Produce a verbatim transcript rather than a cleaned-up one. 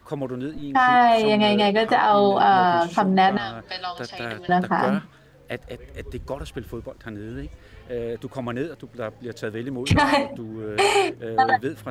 kommer du ned i en ใช่klub ยัง som ไงไง øh, ก็จะ har เอา en, เอ่ en อ คำ organisation, แนะนำ der, ไปลอง der, ใช้ดู der, นะ der คะ gør, at, at, at det er godt at spille fodbold hernede. Ikke? Øh, Du kommer ned, og du bliver bliver taget vel imod, ใช่ og du øh, øh, ved fra